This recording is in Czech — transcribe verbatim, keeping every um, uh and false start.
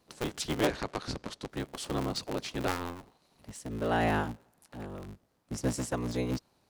tvůj příběh a pak se postupně posuneme společně dál. Když jsem byla já, my jsme si samozřejmě